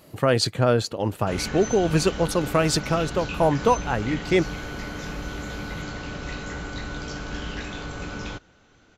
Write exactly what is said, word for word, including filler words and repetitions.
Fraser Coast on Facebook, or visit what's on fraser coast dot com dot a u. Kim.